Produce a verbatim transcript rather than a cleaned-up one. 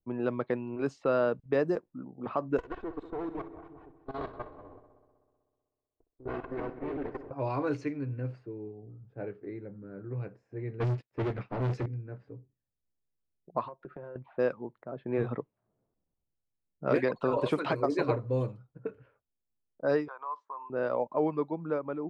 من لما كان لسه بادئ ولحد داخل في الصعود. هو عمل سجن لنفسه ومش عارف ايه لما قالوا له هتسجن لازم تتسجن، عمل سجن لنفسه. وحط فيها انفاق وبتاع عشان يهرب. آه، جا- طب هو انت شفت اصلا كان حاجه على اوريدي السفر؟ هربان. ايوه، يعني اصلا اول ما جم لما لقوه